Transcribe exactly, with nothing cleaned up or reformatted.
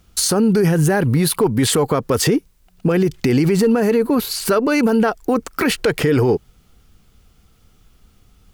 सन् दुई हजार बिसको विश्वकपपछि मैले टेलिभिजनमा हेरेको सबैभन्दा उत्कृष्ट खेल हो।